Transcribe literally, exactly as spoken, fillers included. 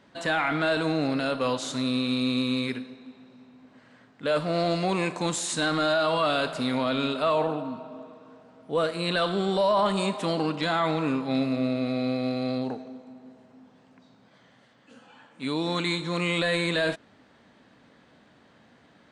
تعملون بصير له ملك السماوات والأرض وإلى الله ترجع الأمور يولج الليل